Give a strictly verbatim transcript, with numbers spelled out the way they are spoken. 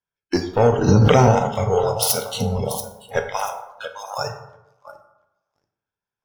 Bydd bori yn braf ar ôl amser cinio heb law heb chwaith.